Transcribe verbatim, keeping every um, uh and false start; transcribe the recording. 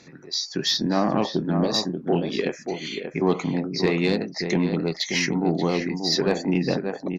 s tussna akked Mass Buḍyaf, iwakken Lezzayer ad tkemmel ad tekcem ugar deg tesraft n yidammen.